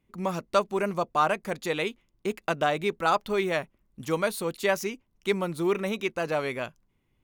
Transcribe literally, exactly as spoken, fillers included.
ਇੱਕ ਮਹੱਤਵਪੂਰਨ ਵਪਾਰਕ ਖ਼ਰਚੇ ਲਈ ਇੱਕ ਅਦਾਇਗੀ ਪ੍ਰਾਪਤ ਹੋਈ ਹੈ ਜੋ ਮੈਂ ਸੋਚਿਆ ਸੀ ਕਿ ਮਨਜ਼ੂਰ ਨਹੀਂ ਕੀਤਾ ਜਾਵੇਗਾ।